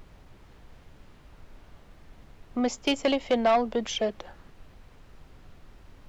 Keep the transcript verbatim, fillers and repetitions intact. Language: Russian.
мстители финал бюджет